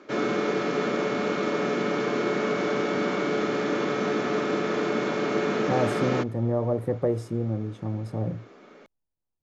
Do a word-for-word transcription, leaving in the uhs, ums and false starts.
Eh sì, intendevo qualche paesino, diciamo, sai.